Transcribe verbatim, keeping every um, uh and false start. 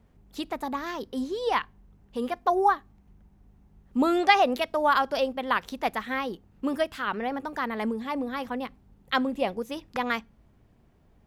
คิดแต่จะได้ไอ้เหี้ยเห็นแก่ตัวมึงก็เห็นแก่ตัวเอาตัวเองเป็นหลักคิดแต่จะให้มึงเคยถามมันไหมมันต้องการอะไรมึงให้มึงให้เขาเนี่ยอ่ะมึงเถียงกูสิยังไง